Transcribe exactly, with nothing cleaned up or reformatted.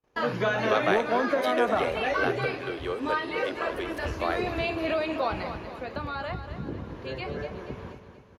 Bye कौन सा गाना था? मेन हीरोइन कौन है? श्वेता मारा है, ठीक है।